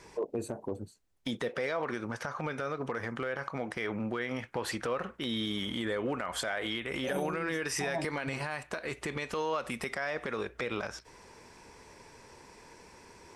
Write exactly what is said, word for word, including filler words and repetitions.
esas cosas. Y te pega porque tú me estás comentando que, por ejemplo, eras como que un buen expositor y, y de una, o sea, ir, ir a una universidad que maneja esta, este método a ti te cae, pero de perlas.